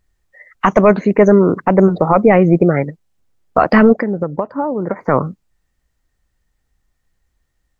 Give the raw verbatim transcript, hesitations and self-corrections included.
حتى برضو في كذا من- حد من صحابي عايز يجي معانا، وقتها ممكن نظبطها ونروح سوا.